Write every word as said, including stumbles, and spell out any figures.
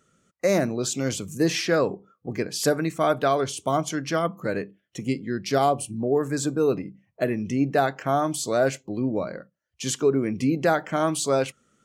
And listeners of this show will get a seventy-five dollars sponsored job credit to get your jobs more visibility at Indeed.com slash Blue Wire. Just go to Indeed.com slash